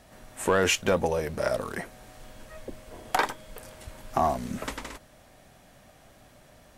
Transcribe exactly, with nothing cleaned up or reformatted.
fresh double A battery. Um,